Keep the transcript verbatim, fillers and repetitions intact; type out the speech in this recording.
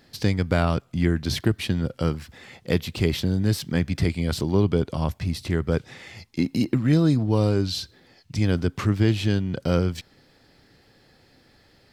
thing about your description of education, and this may be taking us a little bit off piste here, but it, it really was, you know, the provision of